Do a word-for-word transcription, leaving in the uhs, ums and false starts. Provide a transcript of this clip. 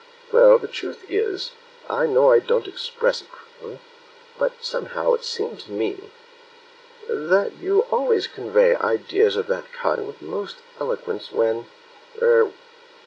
Well, the truth is, I know I don't express it correctly, but somehow it seemed to me that you always convey ideas of that kind with most eloquence when, er,